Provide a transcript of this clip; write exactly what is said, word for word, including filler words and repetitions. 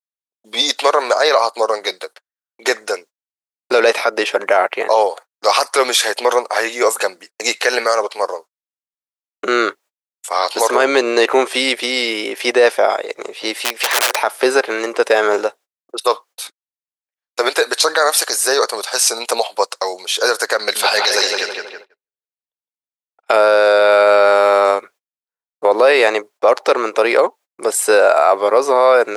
بيتمرن معايا، لا هتمرن جدا جدا لو لقيت حد يشجعك يعني. اه لو حتى مش هيتمرن هيجي يقف جنبي، يجي يتكلم معايا وانا بتمرن. امم فهتمرن. بس مهم ان يكون في في في دافع يعني، في في في حاجه تحفزك ان انت تعمل ده. بالظبط. طب انت بتشجع نفسك ازاي وقت ما تحس ان انت محبط او مش قادر تكمل في حاجه زي كده؟ أه... والله يعني بأكتر من طريقه، بس ابرزها ان